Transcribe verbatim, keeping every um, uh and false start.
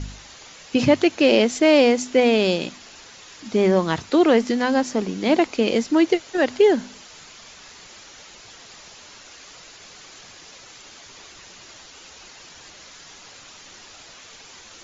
Fíjate que ese es de, de Don Arturo, es de una gasolinera que es muy divertido.